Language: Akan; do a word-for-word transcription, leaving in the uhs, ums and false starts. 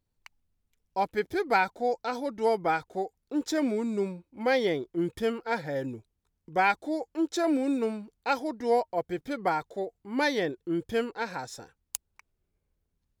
Ɔpepe baako ahodoɔ baako nkyɛmu num ma yɛn mpem ahanu. Baako nkyɛmu num ahodoɔ ɔpepe baako ma yɛn mpem ahasa.